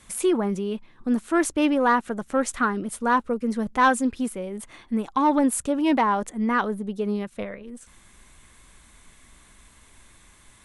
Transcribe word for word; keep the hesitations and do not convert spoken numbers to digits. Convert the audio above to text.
See, Wendy, when the first baby laughed for the first time, its laugh broke into a thousand pieces, and they all went skipping about, and that was the beginning of fairies.